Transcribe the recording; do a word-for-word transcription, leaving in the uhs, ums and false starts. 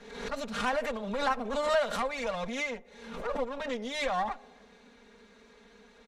ถ้าสุดท้ายแล้วเกิดผมไม่รักผมก็ต้องเลิกเขาอีกเหรอพี่แล้วผมต้องเป็นอย่างนี้เหรอ